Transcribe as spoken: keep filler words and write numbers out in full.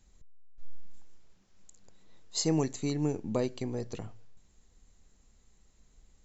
все мультфильмы байки мэтра